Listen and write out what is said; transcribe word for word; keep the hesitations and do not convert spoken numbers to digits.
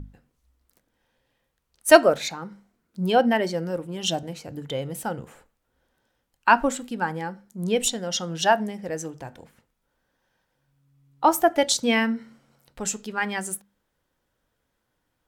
Co gorsza, nie odnaleziono również żadnych śladów Jamesonów, a poszukiwania nie przynoszą żadnych rezultatów. Ostatecznie poszukiwania zostały